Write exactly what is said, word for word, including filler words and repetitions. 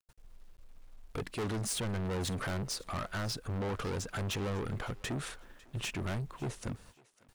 But Guildenstern and Rosencrantz are as immortal as Angelo and Tartuffe, and should rank with them.